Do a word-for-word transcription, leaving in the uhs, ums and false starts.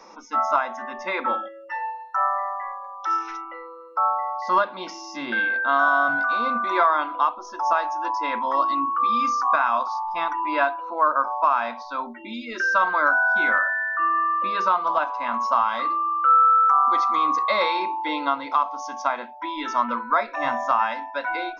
opposite sides of the table. So let me see. Um, A and B are on opposite sides of the table, and B's spouse can't be at four or five, so B is somewhere here. B is on the left-hand side, which means A, being on the opposite side of B, is on the right-hand side, but A